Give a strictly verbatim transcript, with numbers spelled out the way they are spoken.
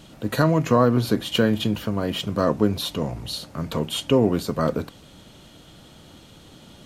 The camel drivers exchanged information about windstorms and told stories about the